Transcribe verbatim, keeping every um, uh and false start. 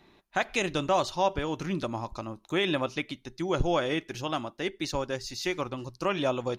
Häkkerid on taas H B O-d ründama hakanud. Kui eelnevalt lekitati uue hooaja eetris olemata episoode, siis seekord on kontrolli alla võetud